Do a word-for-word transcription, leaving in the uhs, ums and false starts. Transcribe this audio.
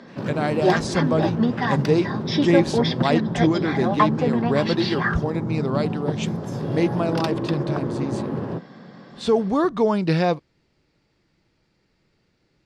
and I'd ask somebody and they gave some light to it, or they gave me a remedy or pointed me in the right direction, made my life ten times easier. So we're going to have